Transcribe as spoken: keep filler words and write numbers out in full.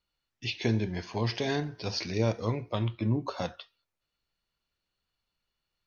Ich könnte mir vorstellen, dass Lea irgendwann genug hat.